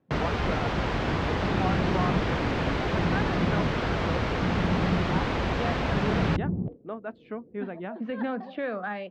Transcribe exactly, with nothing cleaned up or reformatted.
Yeah, no, that's true. He was like, yeah. He's like, no, it's true. I